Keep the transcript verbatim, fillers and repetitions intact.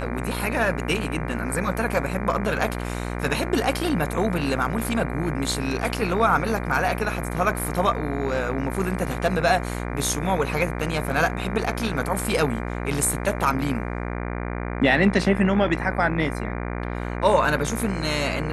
ودي حاجه بتضايقني جدا. انا زي ما قلت لك انا بحب اقدر الاكل، فبحب الاكل المتعوب اللي معمول فيه مجهود، مش الاكل اللي هو عامل لك معلقه كده حاططها لك في طبق و- ومفروض انت تهتم بقى بالشموع والحاجات التانية. فانا لا، بحب الاكل المتعوب فيه قوي اللي الستات عاملينه. يعني انت شايف ان هما بيضحكوا على الناس يعني؟ اه، انا بشوف ان ان